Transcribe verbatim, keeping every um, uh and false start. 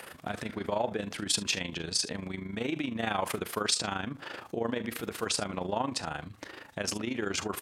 I think we've all been through some changes, and we maybe now for the first time, or maybe for the first time in a long time, as leaders, we're